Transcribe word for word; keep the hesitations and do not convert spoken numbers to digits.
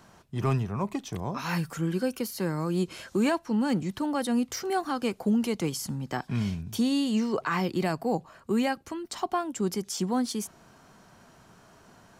이런 일은 없겠죠. 아, 그럴 리가 있겠어요. 이 의약품은 유통 과정이 투명하게 공개돼 있습니다. 음. 디유알이라고 의약품 처방 조제 지원 시스템.